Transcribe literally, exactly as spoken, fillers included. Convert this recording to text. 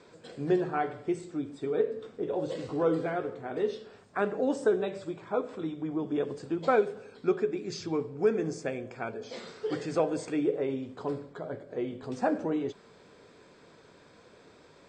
minhag history to it. It obviously grows out of Kaddish. And also next week, hopefully, we will be able to do both. Look at the issue of women saying Kaddish, which is obviously a, con- a contemporary issue.